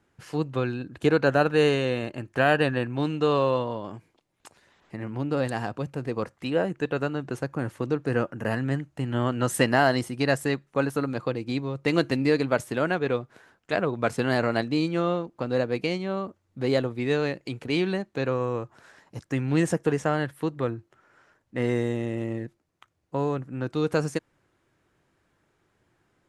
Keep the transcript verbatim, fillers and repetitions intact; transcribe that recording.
Fútbol. Quiero tratar de entrar en el mundo, en el mundo de las apuestas deportivas. Y estoy tratando de empezar con el fútbol, pero realmente no, no sé nada, ni siquiera sé cuáles son los mejores equipos. Tengo entendido que el Barcelona, pero claro, Barcelona de Ronaldinho, cuando era pequeño, veía los videos eh, increíbles, pero estoy muy desactualizado en el fútbol. Eh, oh, no, tú estás haciendo.